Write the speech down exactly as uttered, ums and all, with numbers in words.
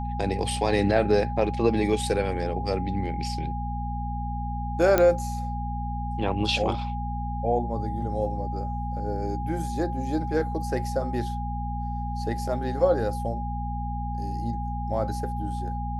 Hani Osmaniye nerede? Haritada bile gösteremem yani. O kadar bilmiyorum ismini. Deret. Yanlış mı? Ol, olmadı gülüm, olmadı. Ee, Düzce. Düzce'nin plaka kodu seksen bir. seksen bir il var ya, son e, il maalesef Düzce.